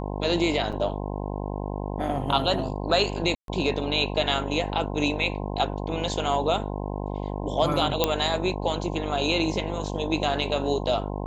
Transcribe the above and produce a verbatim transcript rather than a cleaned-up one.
मैं तो ये जानता हूँ। अगर भाई देख ठीक है, तुमने एक का नाम लिया, अब रीमेक, अब तुमने सुना होगा बहुत गानों का बनाया। अभी कौन सी फिल्म आई है रिसेंट में, उसमें भी गाने का वो था,